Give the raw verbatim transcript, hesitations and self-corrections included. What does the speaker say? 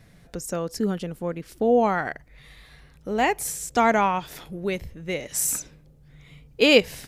Episode two hundred forty-four. Let's start off with this. If